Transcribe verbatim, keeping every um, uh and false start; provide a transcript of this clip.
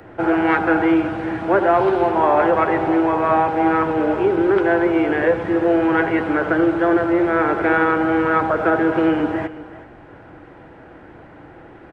المعتدين وذروا ظاهر الإثم وباطنه إن الذين يكسبون الإثم سيجزون بما كانوا يقترفون.